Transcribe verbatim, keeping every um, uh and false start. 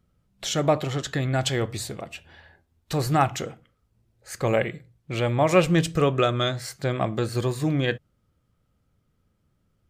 trzeba troszeczkę inaczej opisywać. To znaczy, z kolei, że możesz mieć problemy z tym, aby zrozumieć,